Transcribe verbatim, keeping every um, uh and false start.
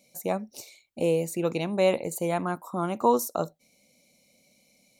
Eh, si lo quieren ver, se llama Chronicles of